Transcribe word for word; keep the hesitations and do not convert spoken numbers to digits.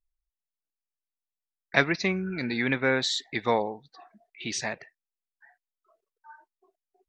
"Everything in the universe evolved," he said.